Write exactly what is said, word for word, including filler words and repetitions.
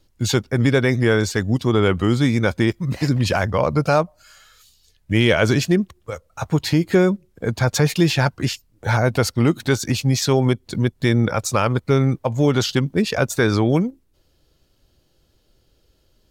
ist jetzt, entweder denken die, das ist der Gute oder der Böse, je nachdem, wie sie mich eingeordnet haben. Nee, also ich nehme Apotheke, äh, tatsächlich habe ich halt das Glück, dass ich nicht so mit mit den Arzneimitteln, obwohl das stimmt nicht, als der Sohn